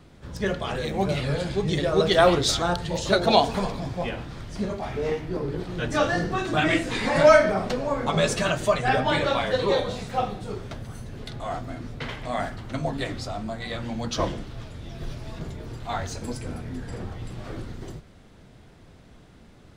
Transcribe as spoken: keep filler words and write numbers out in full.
Let's get up out of here. We'll get it. We'll get it. We'll get it. I would have slapped you. Come on, come on, come on, come on. Yeah. Let's get up out of here. Yo, let's put the pieces. Don't worry about it. Don't worry about it. I mean, it's kind of funny. That might not get what she's coming to. All right, man. All right. No more games. I'm not gonna have no more trouble. All right, Sam. Let's get out of here.